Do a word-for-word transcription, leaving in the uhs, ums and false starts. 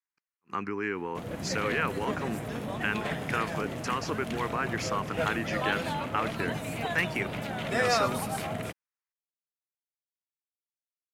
Unbelievable. So yeah, welcome, and kind of uh, tell us a bit more about yourself and how did you get out here? Thank you. Yeah, so